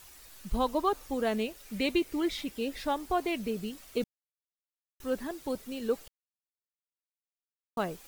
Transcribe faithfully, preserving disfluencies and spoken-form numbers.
ভগবত পুরাণে দেবী তুলসীকে সম্পদের দেবী এবং প্রধান পত্নী লক্ষ্মী হয়।